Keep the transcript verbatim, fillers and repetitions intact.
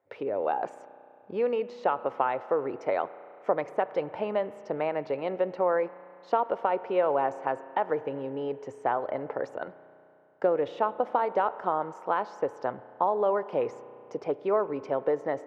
P O S. You need Shopify for retail. From accepting payments to managing inventory, Shopify P O S has everything you need to sell in person. Go to shopify dot com slash system, all lowercase, to take your retail business